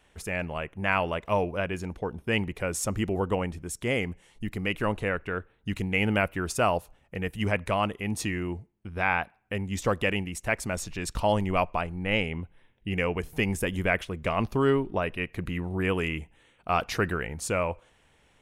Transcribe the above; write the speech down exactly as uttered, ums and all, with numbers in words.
understand like now like, oh, that is an important thing because some people were going to this game. You can make your own character. You can name them after yourself. And if you had gone into that and you start getting these text messages calling you out by name, you know, with things that you've actually gone through, like it could be really uh, triggering. So